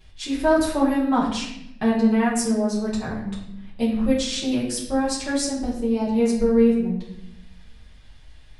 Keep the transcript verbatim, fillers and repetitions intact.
She felt for him much, and an answer was returned, in which she expressed her sympathy at his bereavement.